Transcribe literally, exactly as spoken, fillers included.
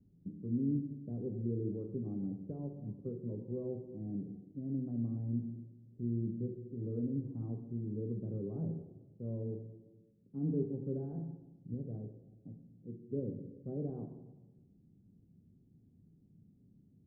For me, that was really working on myself and personal growth and expanding my mind to just learning how to live a better life. So I'm grateful for that. Yeah, guys, it's good. Try it out.